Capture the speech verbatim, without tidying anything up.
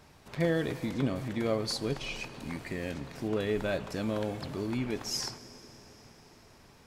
Paired, if you you know if you do have a Switch, you can play that demo. I believe it's